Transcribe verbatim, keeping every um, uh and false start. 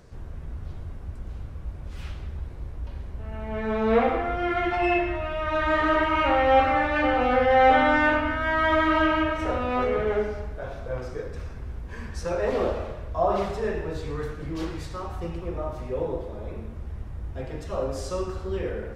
So anyway, all you did was you were you, were, you stopped thinking about viola playing. I could tell, it was so clear.